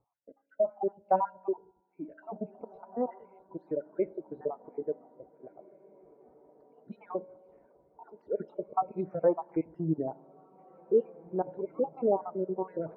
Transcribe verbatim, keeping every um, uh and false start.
troppo tanto, sì, hanno voluto fare questo era questo, questo era quello, questo era quell'altro. Io ho cercato di fare la schettina e naturalmente non avevo